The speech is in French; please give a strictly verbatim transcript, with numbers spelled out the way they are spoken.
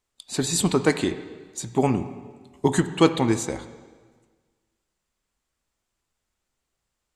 Celles-ci sont attaquées. C'est pour nous. Occupe-toi de ton dessert.